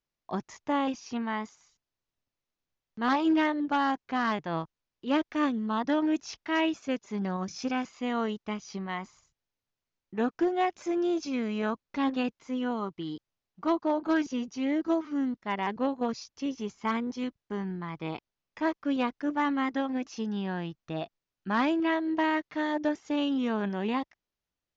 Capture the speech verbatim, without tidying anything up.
お伝えします。マイナンバーカード夜間窓口開設のお知らせをいたします。ろくがつにじゅうよっか月曜日、ごごごじじゅうごふんからごごしちじさんじゅっぷんまで、各役場窓口において、マイナンバーカード専用の夜